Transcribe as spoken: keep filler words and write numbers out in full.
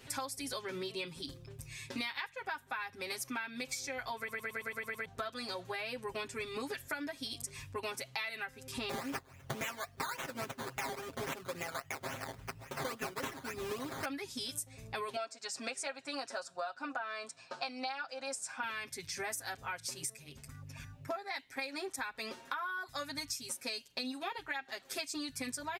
Toast these over medium heat. Now, after about five minutes, my mixture over bubbling away, we're going to remove it from the heat. We're going to add in our pecan. Now we're also going to be adding in some vanilla extract. So again, this is removed from the heat, and we're going to just mix everything until it's well combined. And now it is time to dress up our cheesecake. Pour that praline topping all over the cheesecake, and you want to grab a kitchen utensil like